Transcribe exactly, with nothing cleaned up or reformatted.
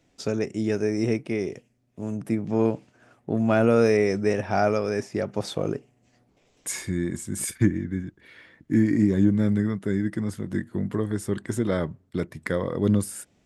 Sole- Y yo te dije que un tipo, un malo de, del Halo decía pozole. Sí, sí, sí. de- Y, y hay una anécdota ahí de que nos platicó un profesor que se la platicaba. Bueno,